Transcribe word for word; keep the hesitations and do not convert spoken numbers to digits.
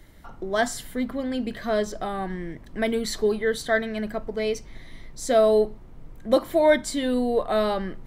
less frequently because um, my new school year is starting in a couple days. So look forward to um,